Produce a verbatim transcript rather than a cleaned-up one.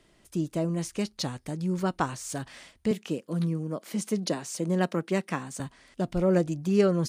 e una schiacciata di uva passa, perché ognuno festeggiasse nella propria casa. La parola di Dio non